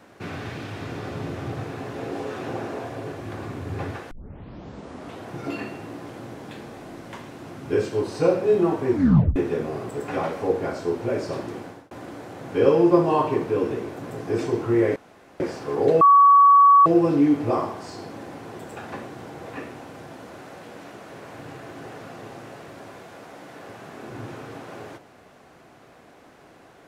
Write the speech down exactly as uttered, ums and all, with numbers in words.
This will certainly not be the demand that Guide Forecast will place on you. Build a market building, as this will create space for all, all the new plants.